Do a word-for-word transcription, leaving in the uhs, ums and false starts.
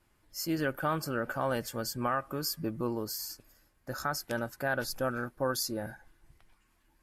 Caesar's consular colleague was Marcus Bibulus, the husband of Cato's daughter Porcia.